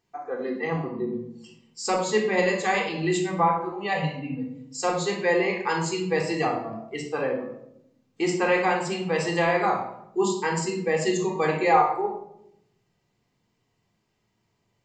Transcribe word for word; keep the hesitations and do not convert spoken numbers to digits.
कर लेते हैं मुद्दे में। सबसे पहले चाहे इंग्लिश में बात करूं या हिंदी में, सबसे पहले एक अनसीन पैसेज आता है इस तरह का, इस तरह का अनसीन पैसेज आएगा। उस अनसीन पैसेज को पढ़ के आपको